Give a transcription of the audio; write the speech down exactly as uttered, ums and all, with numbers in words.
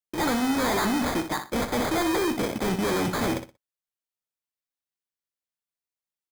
dominio de la música, especialmente del violonchelo.